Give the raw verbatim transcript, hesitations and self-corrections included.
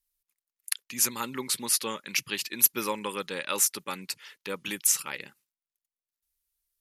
Diesem Handlungsmuster entspricht insbesondere der erste Band der Blitz-Reihe.